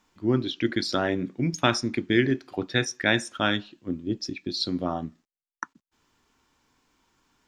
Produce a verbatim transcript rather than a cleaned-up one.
Die Figuren des Stückes seien „umfassend gebildet, grotesk geistreich und witzig bis zum Wahn“.